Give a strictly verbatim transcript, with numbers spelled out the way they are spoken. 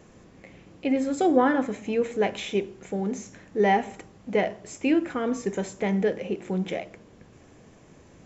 it is also one of the few flagship phones left that still comes with a standard headphone jack